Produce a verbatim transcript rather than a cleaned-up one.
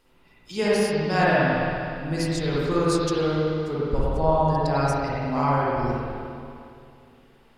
Yes, madam. Mister Forster will perform the task admirably.